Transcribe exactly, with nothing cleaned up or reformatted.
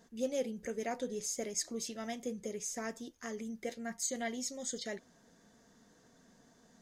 viene rimproverato di essere esclusivamente interessati all'internazionalismo socialista.